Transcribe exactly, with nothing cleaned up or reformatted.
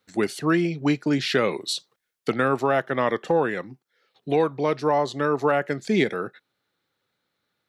with three weekly shows: The Nerve-Rackin' Auditorium, Lord Bloodraw's Nerve-Rackin' Theater,